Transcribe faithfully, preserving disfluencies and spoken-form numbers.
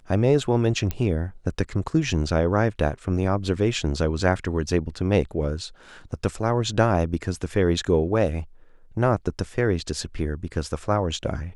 I may as well mention here that the conclusions I arrived at from the observations I was afterwards able to make was that the flowers die because the fairies go away, not that the fairies disappear because the flowers die.